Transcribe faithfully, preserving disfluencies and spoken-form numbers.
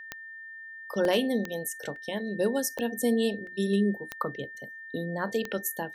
Kolejnym więc krokiem było sprawdzenie billingów kobiety i na tej podstawie